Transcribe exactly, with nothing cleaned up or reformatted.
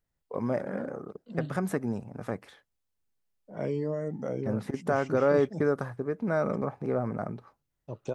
وما... كانت مم. بخمسة جنيه أنا فاكر. ايوه كان ايوه. في بتاع جرايد كده تحت بيتنا نروح نجيبها من عنده. طب